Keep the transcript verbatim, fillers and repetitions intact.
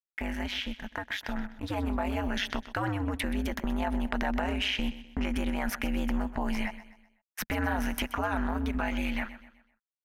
защита, так что я не боялась, что кто-нибудь увидит меня в неподобающей для деревенской ведьмы позе. Спина затекла, ноги болели.